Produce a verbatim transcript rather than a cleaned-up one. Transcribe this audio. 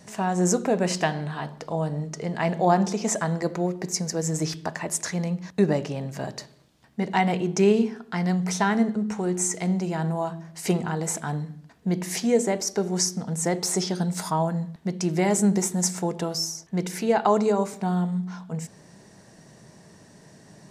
Phase super überstanden hat und in ein ordentliches Angebot bzw. Sichtbarkeitstraining übergehen wird. Mit einer Idee, einem kleinen Impuls Ende Januar fing alles an. Mit vier selbstbewussten und selbstsicheren Frauen, mit diversen Business-Fotos, mit vier Audioaufnahmen und